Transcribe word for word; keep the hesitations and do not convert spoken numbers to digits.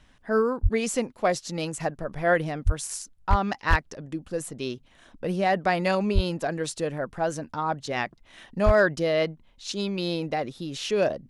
Her recent questionings had prepared him for some act of duplicity, but he had by no means understood her present object, nor did she mean that he should.